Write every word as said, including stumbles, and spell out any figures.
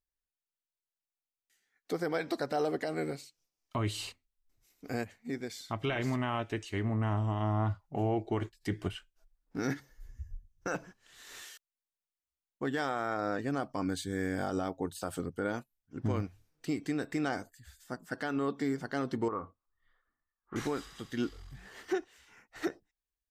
Το θέμα είναι, το κατάλαβε κανένας? Όχι. Ε, είδες. Απλά ήμουνα τέτοιο, ήμουνα ο awkward τύπος. για, για να πάμε σε άλλα awkward stuff εδώ πέρα. Λοιπόν, mm. τι, τι, τι να, θα, θα, κάνω ό,τι, θα κάνω ό,τι μπορώ. Λοιπόν, το τηλ...